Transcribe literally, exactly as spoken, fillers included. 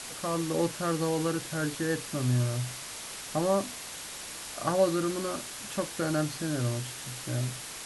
karlı o tarz havaları tercih etmem ya. Ama hava durumunu çok da önemsemiyorum açıkçası yani.